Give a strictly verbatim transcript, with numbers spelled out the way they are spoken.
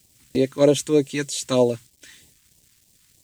E agora estou aqui a testá-la.